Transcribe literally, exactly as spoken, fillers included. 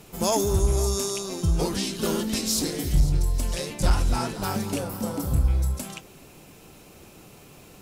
mọ́ o. Orí ló ní ṣe ẹ̀dá láláyọ̀ mọ́.